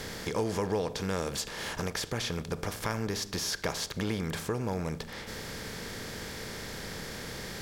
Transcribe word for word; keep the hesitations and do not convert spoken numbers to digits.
The overwrought nerves, an expression of the profoundest disgust gleamed for a moment